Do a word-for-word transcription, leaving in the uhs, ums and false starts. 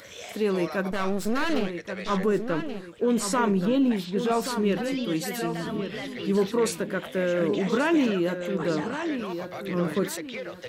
Стрелы, когда узнали об этом, он сам еле избежал смерти. То есть его просто как-то убрали оттуда. Он хоть